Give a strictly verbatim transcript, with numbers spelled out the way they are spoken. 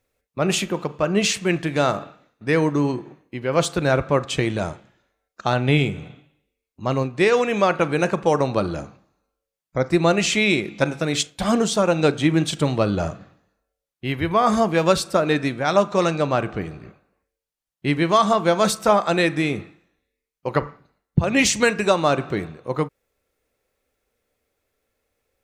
మనిషికి ఒక పనిష్మెంట్గా దేవుడు ఈ వ్యవస్థను ఏర్పాటు చేయలే. కానీ మనం దేవుని మాట వినకపోవడం వల్ల, ప్రతి మనిషి తన తన ఇష్టానుసారంగా జీవించటం వల్ల ఈ వివాహ వ్యవస్థ అనేది వేళాకోళంగా మారిపోయింది. ఈ వివాహ వ్యవస్థ అనేది ఒక పనిష్మెంట్గా మారిపోయింది. ఒక